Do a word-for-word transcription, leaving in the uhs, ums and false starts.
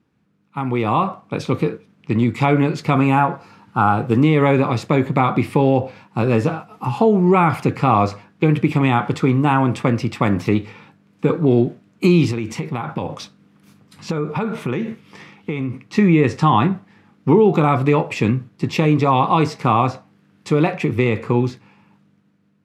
And we are. Let's look at the new Kona that's coming out, uh, the Niro that I spoke about before. Uh, there's a, a whole raft of cars going to be coming out between now and twenty twenty that will easily tick that box. So hopefully in two years' time, we're all going to have the option to change our ICE cars to electric vehicles